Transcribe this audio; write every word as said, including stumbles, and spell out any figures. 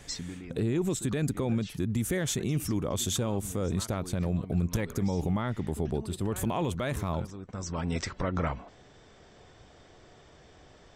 Heel veel studenten komen met diverse invloeden als ze zelf uh, in staat zijn om, om een track te mogen maken bijvoorbeeld. Dus er wordt van alles bijgehaald.